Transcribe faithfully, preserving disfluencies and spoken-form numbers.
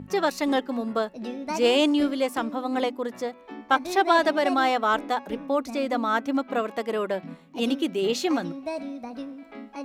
കുറച്ച് വർഷങ്ങൾക്ക് മുമ്പ് ജെ എൻ യുവിലെ സംഭവങ്ങളെക്കുറിച്ച് പക്ഷപാതപരമായ വാർത്ത റിപ്പോർട്ട് ചെയ്ത മാധ്യമപ്രവർത്തകരോട് എനിക്ക് ദേഷ്യം വന്നു.